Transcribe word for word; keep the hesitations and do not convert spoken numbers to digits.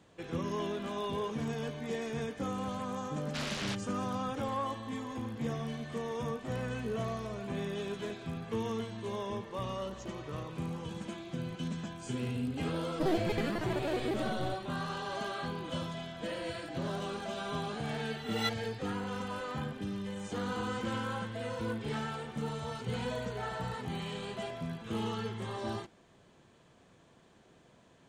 Dono e pietà, sarò più bianco della neve col tuo bacio d'amore. Signore, ti domando, perdono e pietà, sarà più bianco della neve col tuo